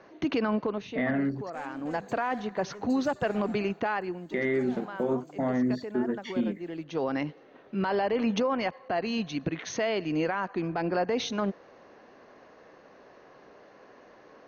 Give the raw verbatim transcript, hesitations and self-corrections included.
che non conoscevano il Corano, una tragica scusa per nobilitare un gesto umano e per scatenare una guerra di religione. Ma la religione a Parigi, Bruxelles, in Iraq, in Bangladesh non